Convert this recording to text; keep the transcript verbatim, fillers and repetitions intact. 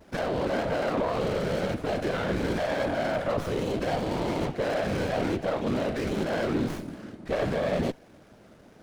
ترونها ضرا فجعلناها حصيدا كأن لم تغن بالأمس كذلك